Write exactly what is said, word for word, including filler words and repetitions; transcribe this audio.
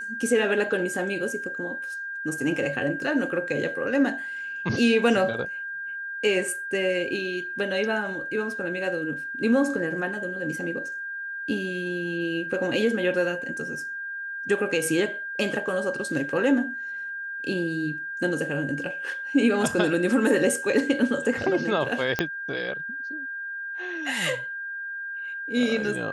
quisiera verla con mis amigos y fue como, pues nos tienen que dejar entrar, no creo que haya problema. Y Sí, bueno, claro. este, y bueno, íbamos, íbamos con la amiga de uno, íbamos con la hermana de uno de mis amigos. Y fue como, ella es mayor de edad, entonces yo creo que si ella entra con nosotros no hay problema. Y no nos dejaron entrar. Íbamos con el uniforme de la escuela y no nos dejaron No entrar. puede ser. Y Ay, nos, no.